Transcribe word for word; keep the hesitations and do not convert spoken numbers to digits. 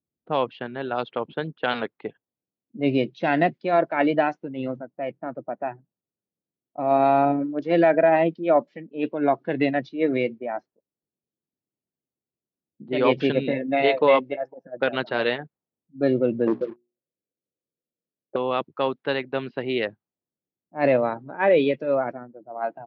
Option है last option Chanakya. देखिए, चाणक्य और कालिदास तो नहीं हो सकता, इतना तो पता है। आ, मुझे लग रहा है कि ऑप्शन ए को लॉक कर देना चाहिए, वेद व्यास को। जी चलिए ठीक ऑप्शन है, फिर मैं ए को वेद आप व्यास के साथ करना जाता हूँ। चाह रहे हैं? बिल्कुल बिल्कुल। तो आपका उत्तर एकदम सही है। अरे वाह, अरे ये तो आसान सा सवाल था।